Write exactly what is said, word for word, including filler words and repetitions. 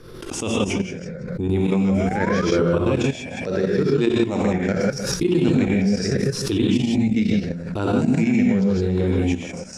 Сосочек. Немного выкрашивая подача подойдет для рекламы лекарств или, например, средств личной гигиены. Однако ими можно не ограничиваться.